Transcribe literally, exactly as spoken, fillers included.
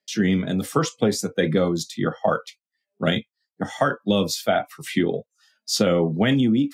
stream. And the first place that they go is to your heart, right? Your heart loves fat for fuel. So when you eat